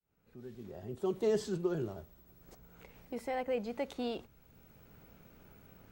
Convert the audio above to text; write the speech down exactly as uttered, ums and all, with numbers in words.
de guerra. Então tem esses dois lados. E o senhor acredita que